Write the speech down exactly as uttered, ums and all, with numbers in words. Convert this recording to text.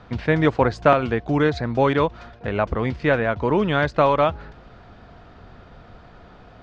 Incendio forestal de Cures, en Boiro, en la provincia de A Coruña. A esta hora